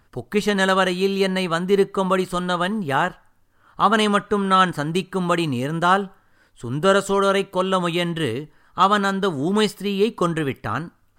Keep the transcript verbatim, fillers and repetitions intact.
பொக்கிஷ நிலவரையில் என்னை வந்திருக்கும்படி சொன்னவன் யார்? அவனை மட்டும் நான் சந்திக்கும்படி நேர்ந்தால் சுந்தர சோழரைக் கொல்ல முயன்று அவன் அந்த ஊமை ஸ்திரீயை கொன்றுவிட்டான்.